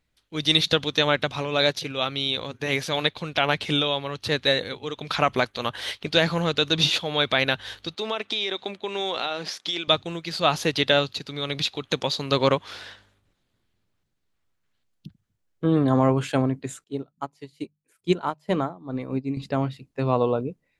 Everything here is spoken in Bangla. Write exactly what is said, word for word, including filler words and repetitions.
ওই জিনিসটার প্রতি আমার একটা ভালো লাগা ছিল। আমি ও- দেখা গেছে অনেকক্ষণ টানা খেললেও আমার হচ্ছে তে- ওরকম খারাপ লাগতো না। কিন্তু এখন হয়তো এত বেশি সময় পাই না। তো তোমার কি এরকম কোনো স্কিল বা কোনো কিছু আছে যেটা হচ্ছে তুমি অনেক বেশি করতে পছন্দ করো? হম আমার অবশ্যই এমন একটা স্কিল আছে। স্কিল আছে না, মানে ওই জিনিসটা আমার শিখতে ভালো লাগে।